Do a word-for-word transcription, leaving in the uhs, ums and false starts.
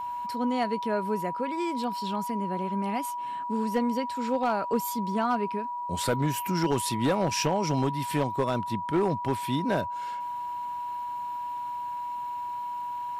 Tournez avec euh, vos acolytes, Jean-Philippe Janssen et Valérie Mérès. Vous vous amusez toujours euh, aussi bien avec eux? On s'amuse toujours aussi bien, on change, on modifie encore un petit peu, on peaufine.